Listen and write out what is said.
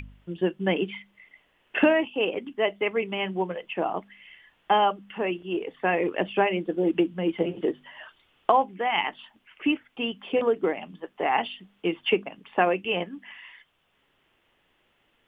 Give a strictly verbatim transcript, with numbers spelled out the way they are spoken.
of meat per head, that's every man, woman and child, um, per year. So Australians are very big meat eaters. Of that, fifty kilograms of that is chicken. So again,